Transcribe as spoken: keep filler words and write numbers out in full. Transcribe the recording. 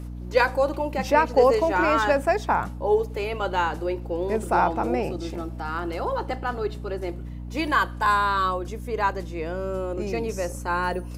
De acordo com o que a cliente desejar. De acordo com o cliente desejar. Ou o tema da, do encontro, Exatamente. do almoço, do jantar, né? Ou até pra noite, por exemplo, de Natal, de virada de ano, Isso. de aniversário.